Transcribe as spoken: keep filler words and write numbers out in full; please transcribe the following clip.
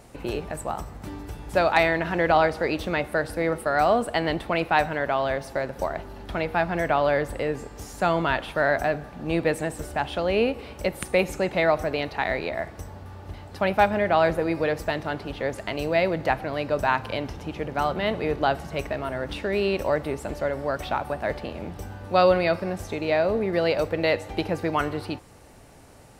as well. So I earn one hundred dollars for each of my first three referrals and then twenty-five hundred dollars for the fourth. twenty-five hundred dollars is so much for a new business especially. It's basically payroll for the entire year. twenty-five hundred dollars that we would have spent on teachers anyway would definitely go back into teacher development. We would love to take them on a retreat or do some sort of workshop with our team. Well, when we opened the studio, we really opened it because we wanted to teach